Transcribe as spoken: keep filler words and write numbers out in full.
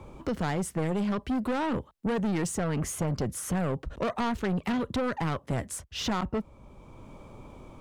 Shopify is there to help you grow. Whether you're selling scented soap or offering outdoor outfits, Shopify